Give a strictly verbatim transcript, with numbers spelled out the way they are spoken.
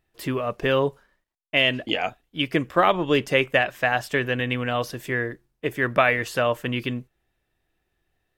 to uphill, and yeah, you can probably take that faster than anyone else if you're if you're by yourself, and you can